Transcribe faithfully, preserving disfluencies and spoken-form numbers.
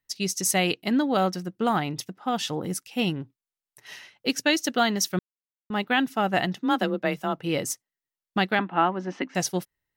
used to say, in the world of the blind, the partial is king. Exposed to blindness from my grandfather and mother were both R Pers. My grandpa was a successful